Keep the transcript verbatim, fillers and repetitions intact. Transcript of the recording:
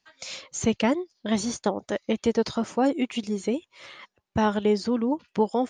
Ces cannes résistantes étaient autrefois utilisées par les Zoulous pour renforcer